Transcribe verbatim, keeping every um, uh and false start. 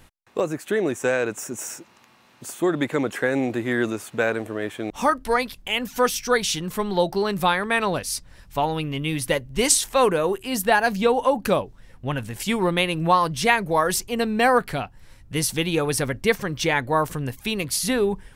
Well, it's extremely sad. It's, it's It's sort of become a trend to hear this bad information. Heartbreak and frustration from local environmentalists following the news that this photo is that of Yo'oko, one of the few remaining wild jaguars in America. This video is of a different jaguar from the Phoenix Zoo,